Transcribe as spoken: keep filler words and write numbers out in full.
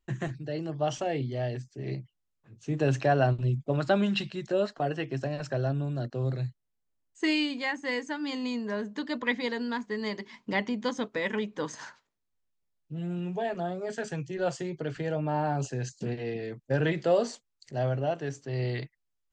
De ahí no pasa y ya, este, sí te escalan. Y como están bien chiquitos, parece que están escalando una torre. Sí, ya sé, son bien lindos. ¿Tú qué prefieres más tener, gatitos o perritos? Mm, bueno, en ese sentido sí prefiero más, este, perritos, la verdad, este.